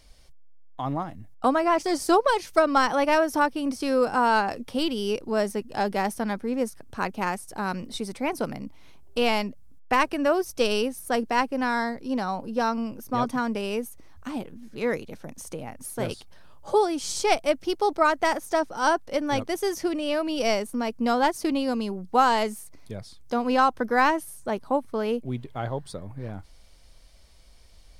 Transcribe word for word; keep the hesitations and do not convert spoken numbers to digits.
online. Oh my gosh, there's so much from my, like I was talking to uh, Katie was a, a guest on a previous podcast. Um, she's a trans woman. And back in those days, like back in our, you know, young small yep. town days, I had a very different stance. Like, yes. holy shit, if people brought that stuff up and like, yep. this is who Naomi is. I'm like, no, that's who Naomi was. Yes. Don't we all progress? Like, hopefully. We. D- I hope so, yeah.